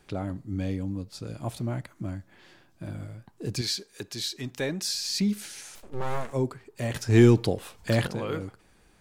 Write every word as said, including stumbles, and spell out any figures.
klaar mee om dat uh, af te maken. Maar uh, het, is, het is intensief, maar ook echt heel tof. Echt heel leuk. leuk.